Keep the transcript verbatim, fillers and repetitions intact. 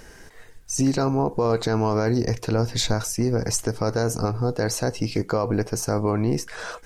زیرا ما با جمع‌آوری اطلاعات شخصی و استفاده از آنها در سطحی که قابل تصور نیست